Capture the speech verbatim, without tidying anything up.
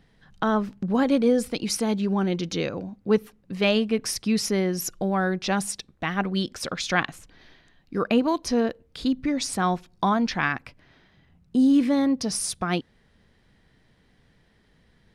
of what it is that you said you wanted to do with vague excuses or just bad weeks or stress. You're able to keep yourself on track even despite